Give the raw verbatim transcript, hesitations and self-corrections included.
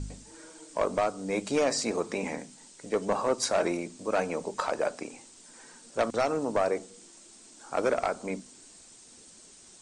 और बाद नेकियां ऐसी होती हैं कि जो बहुत सारी बुराइयों को खा जाती हैं। रमजानुल मुबारक अगर आदमी